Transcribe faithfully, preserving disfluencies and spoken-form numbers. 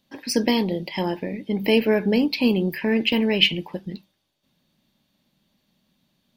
That was abandoned, however, in favor of maintaining current generation equipment.